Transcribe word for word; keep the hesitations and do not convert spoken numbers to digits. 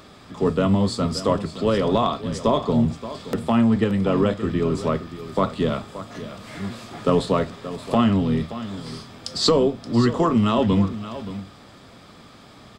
record demos and start to play a lot in Stockholm. But finally getting that record deal is like, fuck yeah. That was like, finally. So, we recorded an album.